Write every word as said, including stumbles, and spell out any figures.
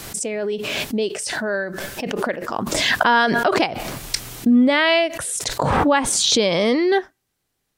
necessarily makes her hypocritical. Um, okay. Next question.